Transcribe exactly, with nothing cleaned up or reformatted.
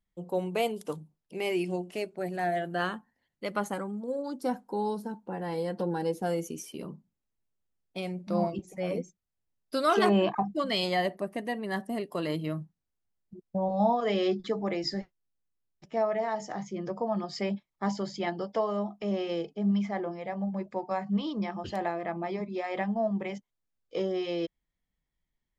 un convento. Me dijo que pues la verdad le pasaron muchas cosas para ella tomar esa decisión. No, y que, Entonces, tú no hablaste que con ella después que terminaste el colegio. no, de hecho, por eso es que ahora ha- haciendo como, no sé, asociando todo, eh, en mi salón éramos muy pocas niñas, o sea, la gran mayoría eran hombres.